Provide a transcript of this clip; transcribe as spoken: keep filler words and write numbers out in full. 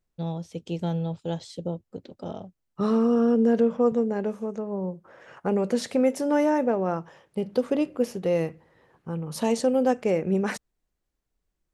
の赤眼のフラッシュバックとか。ああ、なるほど、なるほど。あの、私、鬼滅の刃は、ネットフリックスで、あの、最初のだけ見ました。